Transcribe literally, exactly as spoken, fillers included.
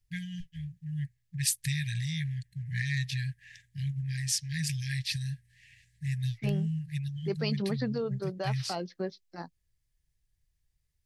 uma, uma besteira ali, uma comédia, algo mais, mais light, né? E não, Sim. E não Depende muito, muito do, do, da fase que você tá.